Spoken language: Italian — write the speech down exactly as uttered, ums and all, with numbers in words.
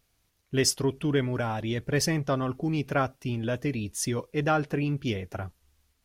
Le strutture murarie presentano alcuni tratti in laterizio ed altri in pietra.